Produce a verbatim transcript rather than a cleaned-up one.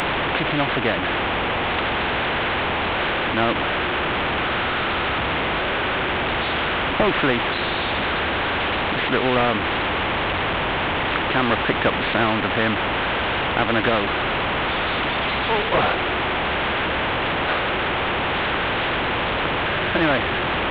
kicking off again. No. Hopefully this little um, camera picked up the sound of him having a go. Oh. Anyway.